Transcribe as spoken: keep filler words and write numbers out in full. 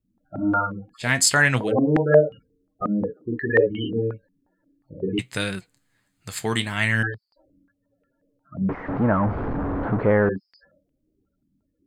Um, Giants starting to win a little bit. Um, who could they beat? They beat the the 49ers. Um, you know, who cares?